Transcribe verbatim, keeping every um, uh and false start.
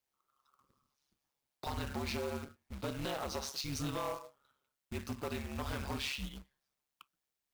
Pane Bože, bedné a zastřízliva, je to tady mnohem horší.